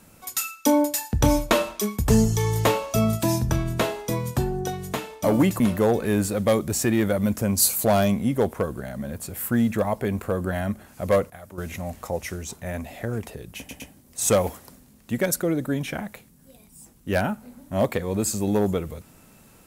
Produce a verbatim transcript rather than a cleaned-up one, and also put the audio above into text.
A Week Eagle is about the City of Edmonton's Flying Eagle program, and it's a free drop-in program about Aboriginal cultures and heritage. So, do you guys go to the Green Shack? Yes. Yeah? Mm-hmm. Okay, well this is a little bit about